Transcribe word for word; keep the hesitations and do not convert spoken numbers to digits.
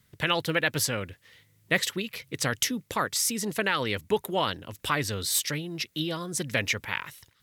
the penultimate episode. Next week, it's our two-part season finale of Book One of Paizo's Strange Eons Adventure Path.